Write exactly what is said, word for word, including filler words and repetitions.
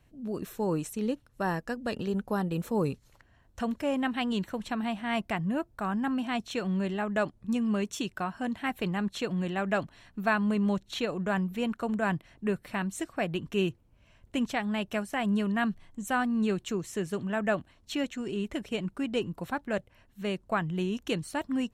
bụi phổi, silic và các bệnh liên quan đến phổi. Thống kê năm hai nghìn không trăm hai mươi hai, cả nước có năm mươi hai triệu người lao động nhưng mới chỉ có hơn hai phẩy năm triệu người lao động và mười một triệu đoàn viên công đoàn được khám sức khỏe định kỳ. Tình trạng này kéo dài nhiều năm do nhiều chủ sử dụng lao động chưa chú ý thực hiện quy định của pháp luật về quản lý kiểm soát nguy